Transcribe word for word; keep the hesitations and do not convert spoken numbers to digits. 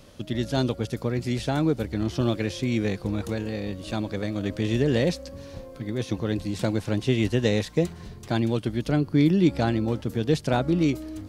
Utilizzando queste correnti di sangue perché non sono aggressive come quelle, diciamo, che vengono dai paesi dell'est, perché queste sono correnti di sangue francesi e tedesche, cani molto più tranquilli, cani molto più addestrabili,